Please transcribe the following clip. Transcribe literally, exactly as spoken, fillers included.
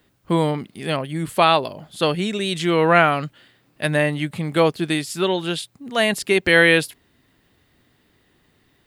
whom, you know, you follow. So he leads you around, and then you can go through these little just landscape areas.